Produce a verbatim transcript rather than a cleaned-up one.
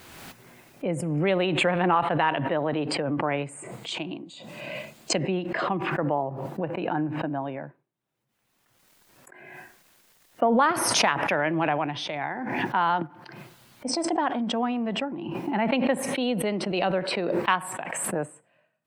is really driven off of that ability to embrace change, to be comfortable with the unfamiliar. The last chapter in what I want to share uh, is just about enjoying the journey. And I think this feeds into the other two aspects, this